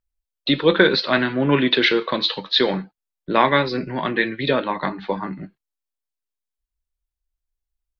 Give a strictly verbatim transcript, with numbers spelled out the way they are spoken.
Die Brücke ist eine monolithische Konstruktion, Lager sind nur an den Widerlagern vorhanden.